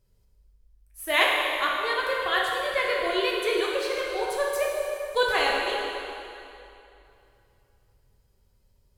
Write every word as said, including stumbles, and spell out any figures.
Sir, আপনি আমাকে পাঁচ মিনিট আগে বললেন যে লোকেশনে পৌঁছচ্ছে। কোথায় আপনি?